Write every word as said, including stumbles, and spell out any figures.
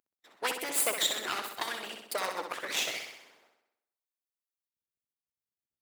with this section of only double crochet.